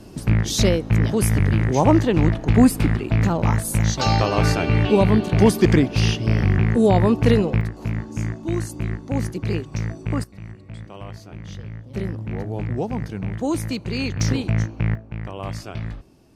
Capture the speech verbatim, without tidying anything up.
Šetnja. Pusti priču. U ovom trenutku. Pusti priču. Talasanje. Talasanje. U ovom trenutku. Pusti priču. U ovom trenutku. Pusti. Pusti priču. Pusti priču. Talasanje. Trenutku. U ovom, u ovom trenutku. Pusti priču. Talasanje.